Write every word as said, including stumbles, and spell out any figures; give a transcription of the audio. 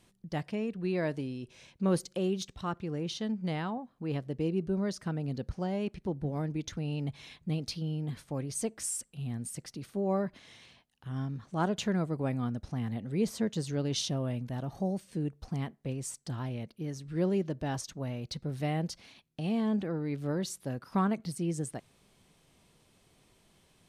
decade. We are the most aged population now. We have the baby boomers coming into play, people born between nineteen forty-six and sixty-four. Um, a lot of turnover going on the planet. Research is really showing that a whole food plant-based diet is really the best way to prevent and or reverse the chronic diseases that